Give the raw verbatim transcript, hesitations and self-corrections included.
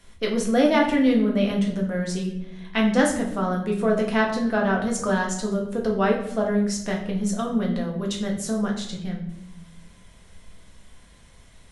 It was late afternoon when they entered the Mersey, and dusk had fallen before the captain got out his glass to look for the white fluttering speck in his own window which meant so much to him.